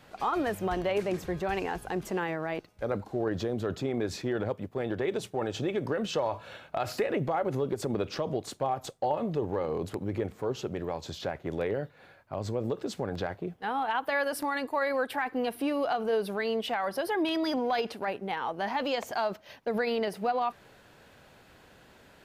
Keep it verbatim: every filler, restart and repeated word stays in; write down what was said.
On this Monday, thanks for joining us. I'm Tanaya Wright. And I'm Corey James. Our team is here to help you plan your day this morning. Shanika Grimshaw uh, standing by with a look at some of the troubled spots on the roads. But we begin first with meteorologist Jackie Layer. How's the weather look this morning, Jackie? Oh, out there this morning, Corey, we're tracking a few of those rain showers. Those are mainly light right now. The heaviest of the rain is well off.